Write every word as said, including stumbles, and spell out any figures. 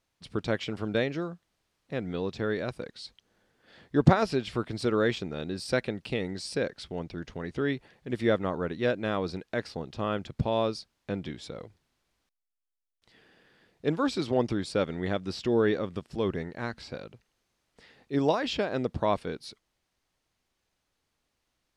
protection from danger, and military ethics. Your passage for consideration, then, is Second Kings six, one through twenty-three, and if you have not read it yet, now is an excellent time to pause and do so. In verses one through seven, we have the story of the floating axe head. Elisha and the prophets